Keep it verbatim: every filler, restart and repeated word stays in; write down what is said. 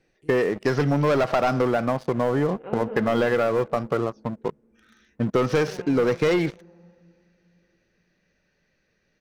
que, que es el mundo de la farándula, ¿no? Su novio, como que no le agradó tanto el asunto. Entonces lo dejé y